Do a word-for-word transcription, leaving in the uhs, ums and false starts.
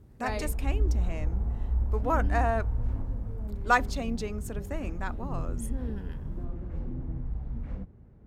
That right. just came to him. But what a uh, life-changing sort of thing that was. Mm-hmm.